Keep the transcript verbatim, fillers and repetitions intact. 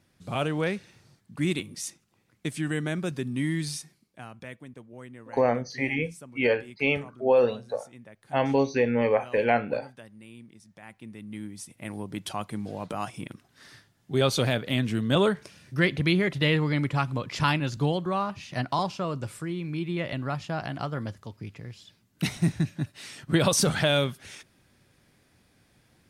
By the way, greetings. If you remember the news uh, back when the war in Iraq, Quan City y el Team Wellington, ambos de Nueva well, Zelanda. That name is back in the news, and we'll be talking more about him. We also have Andrew Miller. Great to be here. Today we're going to be talking about China's gold rush and also the free media in Russia and other mythical creatures. We also have